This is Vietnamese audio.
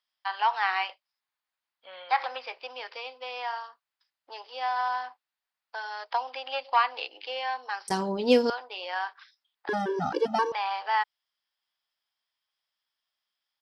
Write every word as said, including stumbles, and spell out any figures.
uh, lo ngại. Ừ. Chắc là mình sẽ tìm hiểu thêm về uh, những cái uh, uh, thông tin liên quan đến cái uh, mạng xã hội nhiều hơn để uh, uh, nói cho ba mẹ và